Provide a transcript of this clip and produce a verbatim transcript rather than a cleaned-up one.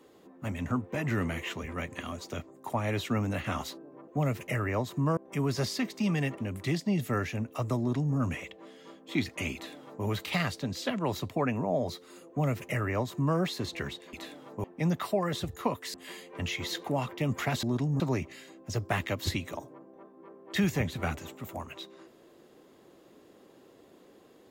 I'm in her bedroom, actually, right now. It's the quietest room in the house. One of Ariel's mer- It was a sixty minute of Disney's version of The Little Mermaid. She's eight, but was cast in several supporting roles. One of Ariel's Mer sisters in the chorus of Cooks, and she squawked impressively as a backup seagull. Two things about this performance.